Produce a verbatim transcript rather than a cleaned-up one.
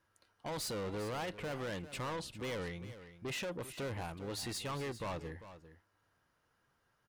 Also, the Right Reverend Charles Baring, Bishop of Durham was his younger brother.